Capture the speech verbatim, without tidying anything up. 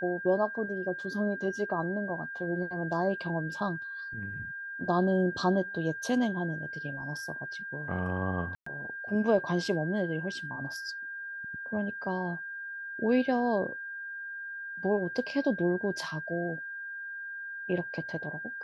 뭐 면학 분위기가 조성이 되지가 않는 것 같아. 왜냐면 나의 경험상 음. 나는 반에 또 예체능 하는 애들이 많았어가지고 아, 어, 공부에 관심 없는 애들이 훨씬 많았어. 그러니까 오히려 뭘 어떻게 해도 놀고 자고 이렇게 되더라고.